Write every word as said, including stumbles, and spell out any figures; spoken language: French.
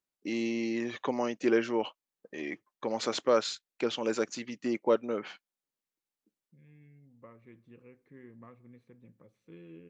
Et comment étaient les jours? Et comment ça se passe? Quelles sont les activités? Quoi de neuf? Hmm, bah, je dirais que ma journée s'est bien passée.